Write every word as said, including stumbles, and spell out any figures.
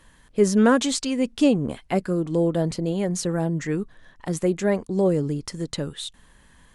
"His Majesty the King," echoed Lord Antony and Sir Andrew, as they drank loyally to the toast.